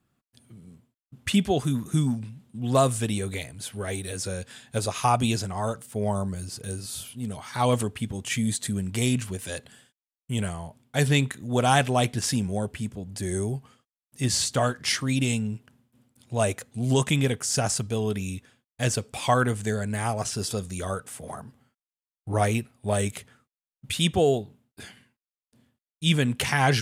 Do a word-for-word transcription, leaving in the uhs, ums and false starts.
people who who love video games, right, as a as a hobby, as an art form, as as you know, however people choose to engage with it. You know, I think what I'd like to see more people do is start treating, like, looking at accessibility as a part of their analysis of the art form, right? Like, people, even casual